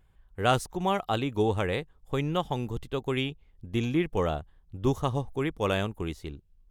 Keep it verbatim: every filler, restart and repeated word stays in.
ৰাজকুমাৰ আলী গৌহাৰে সৈন্য সংগঠিত কৰি দিল্লীৰ পৰা দুঃসাহস কৰি পলায়ন কৰিছিল।